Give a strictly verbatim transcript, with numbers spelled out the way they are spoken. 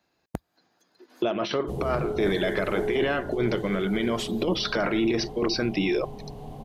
La mayor parte de la carretera cuenta con al menos dos carriles por sentido.